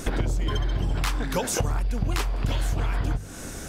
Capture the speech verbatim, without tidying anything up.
Ghost ride the whip. Ghost ride the